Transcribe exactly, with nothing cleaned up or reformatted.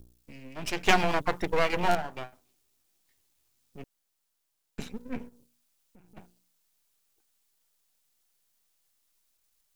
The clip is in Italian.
non cerchiamo una particolare moda.